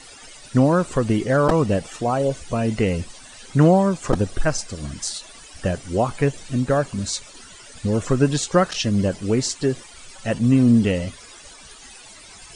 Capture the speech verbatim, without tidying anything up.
nor for the arrow that flieth by day, nor for the pestilence that walketh in darkness, nor for the destruction that wasteth at noonday.